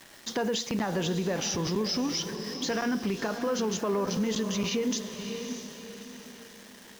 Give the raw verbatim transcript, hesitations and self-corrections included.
estar destinades a diversos usos, seran aplicables els valors més exigents